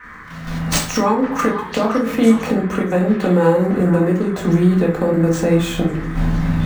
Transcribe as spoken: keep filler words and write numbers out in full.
Strong cryptography can prevent the man in the middle to read a conversation.